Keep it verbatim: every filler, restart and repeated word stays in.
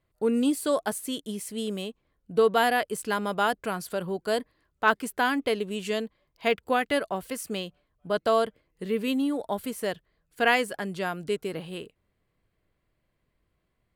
انیس سو اسی عیسوی میں دوبارہ اسلام آباد ٹرانسفر ہو کر پاکستان ٹیلی ویژن ہیڈکوارٹر آفس میں بطور ریونیو آفیسر فرائض انجام دیتے رہے ۔